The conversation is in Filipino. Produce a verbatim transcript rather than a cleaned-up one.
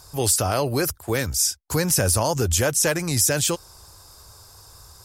style with Quince. Quince has all the jet-setting essential